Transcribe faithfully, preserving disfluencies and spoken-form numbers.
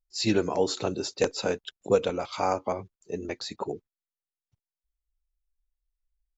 Ziel im Ausland ist derzeit Guadalajara in Mexiko.